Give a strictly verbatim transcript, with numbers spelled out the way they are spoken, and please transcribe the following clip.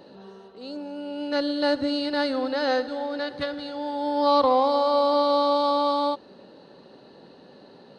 إن الذين ينادونك من وراء